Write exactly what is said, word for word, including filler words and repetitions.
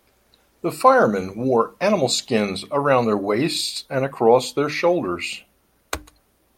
The firemen wore animal skins around their waists and across their shoulders.